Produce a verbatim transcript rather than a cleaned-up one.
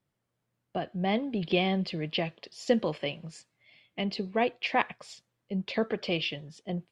But men began to reject simple things, and to write tracts, interpretations, and